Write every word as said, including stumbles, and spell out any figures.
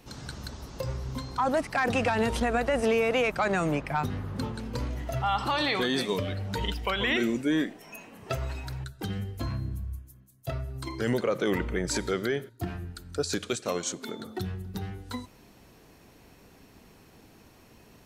ალბათ კარგი განათლება და ძლიერი ეკონომიკა. ჰოლივუდი. ბეისბოლი. ბეისბოლი. ჰოლივუდი. დემოკრატიული პრინციპები და სიტყვის თავისუფლება.